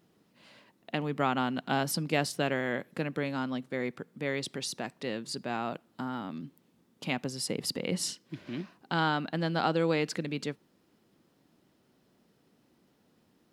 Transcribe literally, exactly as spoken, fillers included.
and we brought on uh, some guests that are going to bring on like very per- various perspectives about um, camp as a safe space. Mm-hmm. Um, and then the other way it's going to be different.